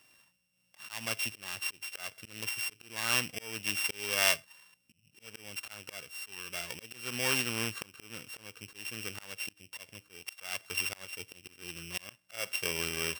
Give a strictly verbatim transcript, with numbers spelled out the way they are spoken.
how much you can actually extract from the Mississippi lime, or would you say that everyone's kind of got it figured out? Like, is there more even room for improvement from the completions and how much you can technically extract versus how much I think is even more? Absolutely.